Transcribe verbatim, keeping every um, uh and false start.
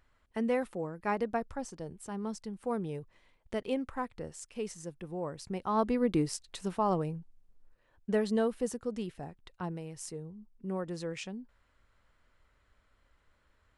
And therefore, guided by precedents, I must inform you that in practice, cases of divorce may all be reduced to the following. There's no physical defect, I may assume, nor desertion.